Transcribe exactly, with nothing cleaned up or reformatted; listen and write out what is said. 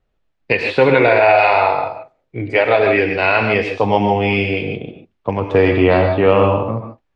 Es sobre la guerra de Vietnam y es como muy, ¿cómo te diría yo?